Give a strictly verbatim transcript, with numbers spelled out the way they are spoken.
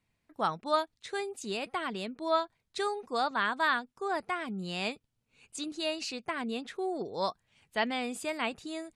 广播春节大联播，中国娃娃过大年。今天是大年初五，咱们先来听